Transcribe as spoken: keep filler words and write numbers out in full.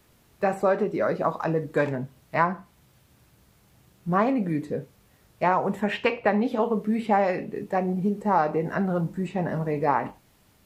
Das solltet ihr euch auch alle gönnen, ja. Meine Güte. Ja, und versteckt dann nicht eure Bücher dann hinter den anderen Büchern im Regal.